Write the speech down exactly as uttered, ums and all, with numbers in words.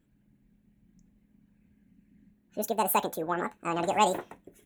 Just give that a second to warm up. I'm going to get ready.